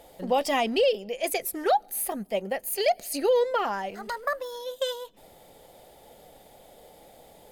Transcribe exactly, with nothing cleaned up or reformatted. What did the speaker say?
What I mean is it's not something that slips your mind. Mummy!